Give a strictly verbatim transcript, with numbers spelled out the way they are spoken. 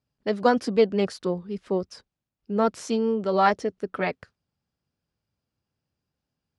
They've gone to bed next door, he thought, not seeing the light at the crack.